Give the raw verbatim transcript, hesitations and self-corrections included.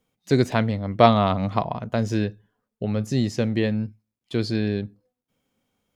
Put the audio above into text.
这个产品很棒啊，很好啊，但是我们自己身边就是